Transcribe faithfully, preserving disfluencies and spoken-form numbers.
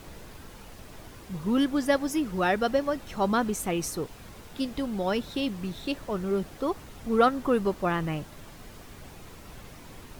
ভুল বুজাবুজি হোৱাৰ বাবে মই ক্ষমা বিচাৰিছোঁ, কিন্তু মই সেই বিশেষ অনুৰোধটো পূৰণ কৰিব পৰা নাই।